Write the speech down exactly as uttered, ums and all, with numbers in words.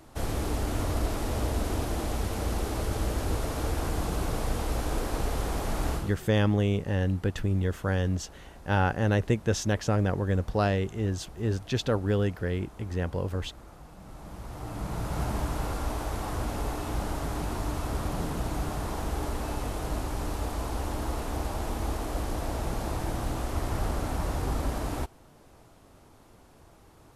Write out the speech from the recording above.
your family and between your friends. Uh, and I think this next song that we're going to play is is just a really great example of her.